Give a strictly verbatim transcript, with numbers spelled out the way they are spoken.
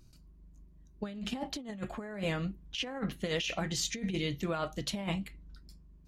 When kept in an aquarium, cherubfish are distributed throughout the tank.